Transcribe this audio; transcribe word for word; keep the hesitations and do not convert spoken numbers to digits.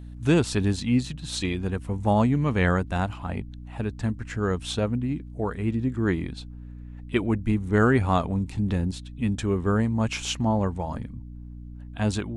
This, it is easy to see that if a volume of air at that height had a temperature of seventy or eighty degrees, it would be very hot when condensed into a very much smaller volume, as it